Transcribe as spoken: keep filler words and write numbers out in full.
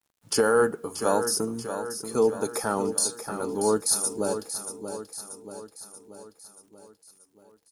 Jared of Velsen killed the count, and the lords fled.